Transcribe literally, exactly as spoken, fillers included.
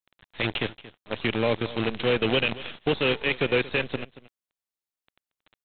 Thank you. I hope you Largos will enjoy the win and also echo those sentiments.